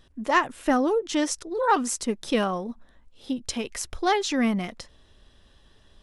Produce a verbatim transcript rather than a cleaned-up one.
That fellow just loves to kill. He takes pleasure in it.